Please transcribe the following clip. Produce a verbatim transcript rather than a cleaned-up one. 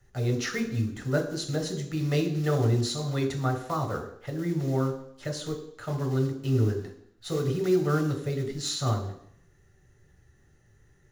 I entreat you to let this message be made known in some way to my father, Henry Moore, Keswick, Cumberland, England, so that he may learn the fate of his son.